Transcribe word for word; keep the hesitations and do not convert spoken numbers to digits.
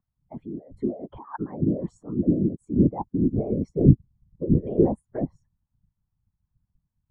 If you were to wear a cap, my dear, somebody would see you definitely very soon with the name Mistress.